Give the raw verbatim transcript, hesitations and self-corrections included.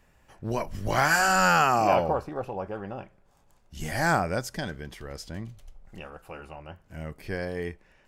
What? Wow. Yeah, of course. He wrestled like every night. Yeah, that's kind of interesting. Yeah, Ric Flair's on there. Okay.